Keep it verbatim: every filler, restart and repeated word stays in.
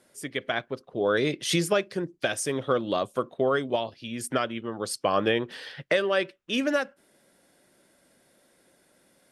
to get back with Corey. She's like confessing her love for Corey while he's not even responding. And like, even at